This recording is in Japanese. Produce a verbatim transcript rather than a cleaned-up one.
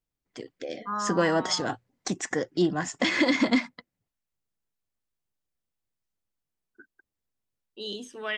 って言って、すごい私はきつく言います。いい、すごい。